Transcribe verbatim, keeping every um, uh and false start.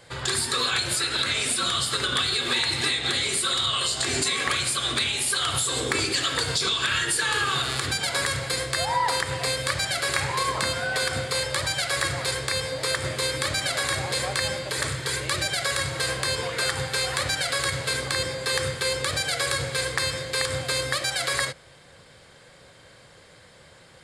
Lights and lasers, then the Miami blazers. D J raise some bass up, so we gonna put your hands up.